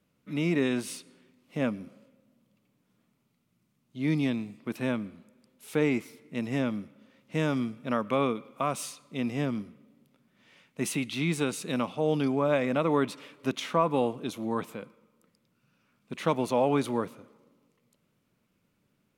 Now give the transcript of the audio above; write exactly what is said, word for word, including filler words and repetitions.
Need is Him. Union with Him. Faith in Him. Him in our boat. Us in Him. They see Jesus in a whole new way. In other words, the trouble is worth it. The trouble's always worth it.